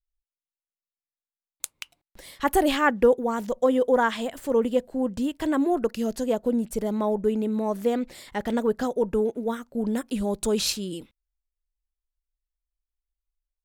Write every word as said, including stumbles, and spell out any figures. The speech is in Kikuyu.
Hatari hando watho uyu urahe bururi gikundi kana mundu kihoto gia kunyitirira maundu-ini mothe kana gwika undu wa kuna ihoto ici.